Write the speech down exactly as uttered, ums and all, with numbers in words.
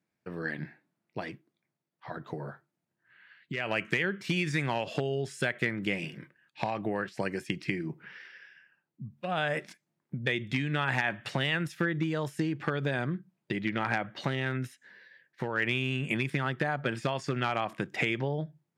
Over in like hardcore. Yeah, like they're teasing a whole second game, Hogwarts Legacy two. But they do not have plans for a D L C per them. They do not have plans for any anything like that, but it's also not off the table